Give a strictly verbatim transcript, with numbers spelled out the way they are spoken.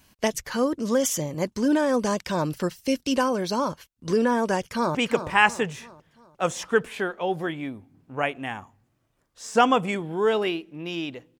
That's code LISTEN at Blue Nile dot com for fifty dollars off. Blue Nile dot com. Speak a passage of Scripture over you right now. Some of you really need